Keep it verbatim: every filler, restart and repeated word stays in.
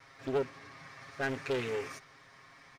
Tanque